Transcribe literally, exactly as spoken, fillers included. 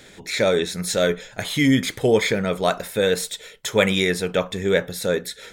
shows. And so a huge portion of like the first twenty years of Doctor Who episodes